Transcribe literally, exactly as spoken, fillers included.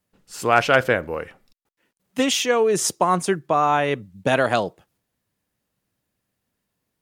slash iFanboy. This show is sponsored by BetterHelp.